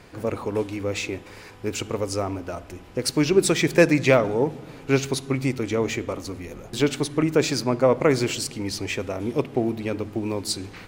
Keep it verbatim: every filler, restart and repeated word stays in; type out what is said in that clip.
W archeologii właśnie przeprowadzamy daty. Jak spojrzymy, co się wtedy działo, w Rzeczpospolitej to działo się bardzo wiele. Rzeczpospolita się zmagała prawie ze wszystkimi sąsiadami, od południa do północy.